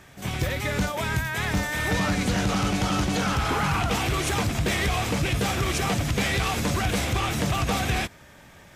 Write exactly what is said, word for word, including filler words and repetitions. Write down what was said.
Take it away. Whatever wonder. Revolution, the only solution, the oppressed must have an end.